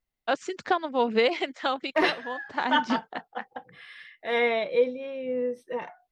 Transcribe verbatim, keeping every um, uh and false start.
Eu sinto que eu não vou ver, então fica à vontade. É, eles, eh